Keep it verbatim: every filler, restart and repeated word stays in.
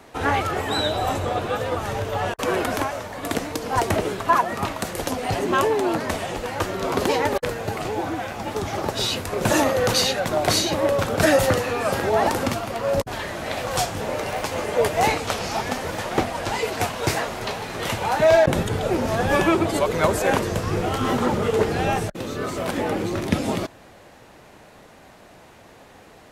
Só que não é o certo.